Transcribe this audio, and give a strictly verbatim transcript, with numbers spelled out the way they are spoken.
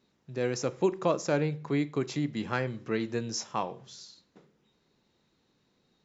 there is a food court selling Kuih Kochi behind Braiden's house